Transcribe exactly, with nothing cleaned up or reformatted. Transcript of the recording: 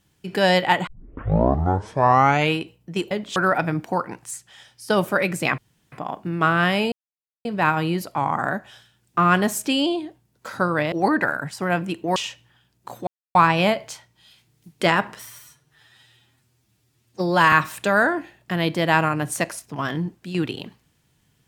good at quantify the order of importance. So for example, my values are honesty, courage, order, sort of the order, quiet, depth, laughter, and I did add on a sixth one, beauty.